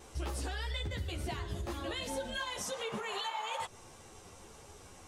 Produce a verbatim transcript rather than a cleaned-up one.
Returning the miss out. Make some noise for me, bring lane.